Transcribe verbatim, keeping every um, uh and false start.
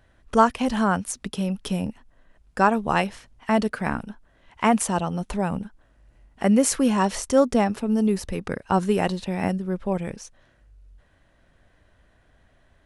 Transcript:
Blockhead Hans became king, got a wife and a crown, and sat on the throne. And this we have still damp from the newspaper of the editor and the reporters.